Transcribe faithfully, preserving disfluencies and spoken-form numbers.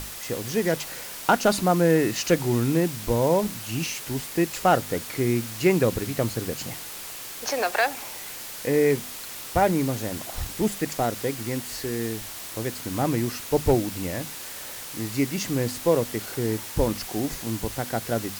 się odżywiać, a czas mamy szczególny, bo dziś tłusty czwartek. Dzień dobry, witam serdecznie. Dzień dobry. Pani Marzeno, tłusty czwartek, więc powiedzmy mamy już popołudnie. Zjedliśmy sporo tych pączków, bo taka tradycja